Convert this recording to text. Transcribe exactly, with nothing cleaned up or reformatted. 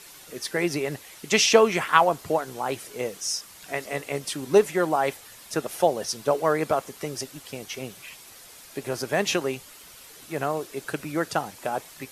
It's crazy. And it just shows you how important life is. And, and, and to live your life to the fullest. And don't worry about the things that you can't change. Because eventually, you know, it could be your time. God